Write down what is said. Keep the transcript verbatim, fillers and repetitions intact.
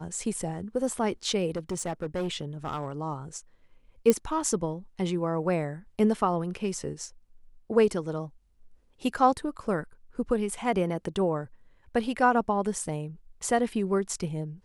he said, with a slight shade of disapprobation of our laws, is possible, as you are aware, in the following cases. Wait a little. He called to a clerk, who put his head in at the door, but he got up all the same, said a few words to him,